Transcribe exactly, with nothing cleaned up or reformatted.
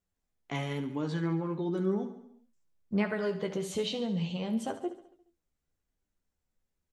And what's our number one golden rule? Never leave the decision in the hands of the